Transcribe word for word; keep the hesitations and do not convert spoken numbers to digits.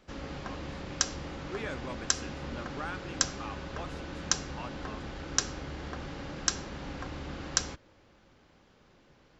Rio Robinson from the Rambling About Washington podcast.